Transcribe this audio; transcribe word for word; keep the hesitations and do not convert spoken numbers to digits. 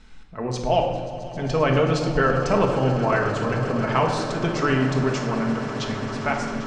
I was balked, until I noticed a pair of telephone wires running from the house to the tree to which one end of the chain was fastened.